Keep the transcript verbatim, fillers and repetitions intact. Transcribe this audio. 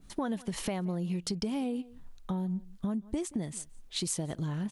one of the family here today on, on business, she said at last.